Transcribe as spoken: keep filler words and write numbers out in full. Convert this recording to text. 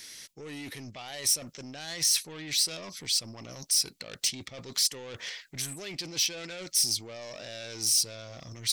Or you can buy something nice for yourself or someone else at our T Public store, which is linked in the show notes as well as uh, on our